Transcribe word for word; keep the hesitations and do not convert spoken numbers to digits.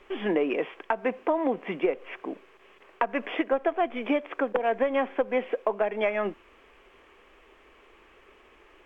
Ważne jest, aby pomóc dziecku, aby przygotować dziecko do radzenia sobie z ogarniającym